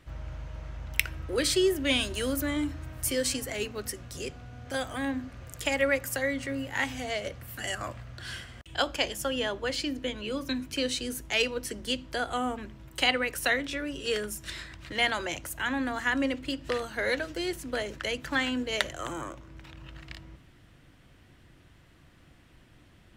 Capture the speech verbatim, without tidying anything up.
what she's been using till she's able to get the um cataract surgery, I had found. Okay, so yeah, what she's been using till she's able to get the um cataract surgery is Nanomax. I don't know how many people heard of this, but they claim that um